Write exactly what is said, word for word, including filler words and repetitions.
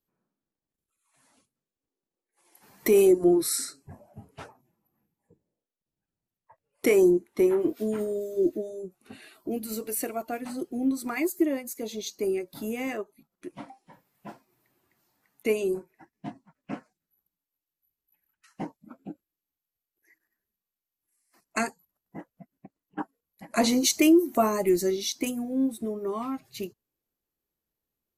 Temos. Tem, tem um, um, um, um dos observatórios, um dos mais grandes que a gente tem aqui é... Tem. A, a gente tem vários, a gente tem uns no norte